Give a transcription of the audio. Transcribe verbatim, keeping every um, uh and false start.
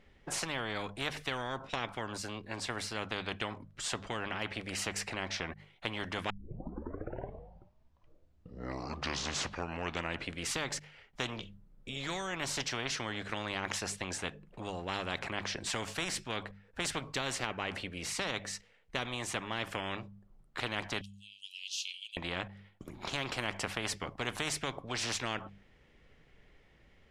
scenario, if there are platforms and, and services out there that don't support an I P v six connection, and your device doesn't support more than I P v six, then you're in a situation where you can only access things that will allow that connection. So if Facebook, Facebook does have I P v six, that means that my phone connected to India can connect to Facebook. But if Facebook was just not